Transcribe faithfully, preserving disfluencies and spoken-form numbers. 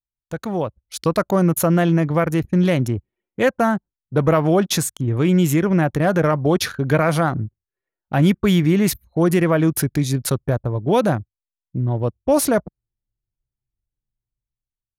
Так вот, что такое Национальная гвардия Финляндии? Это добровольческие военизированные отряды рабочих и горожан. Они появились в ходе революции тысяча девятьсот пятого года, но вот после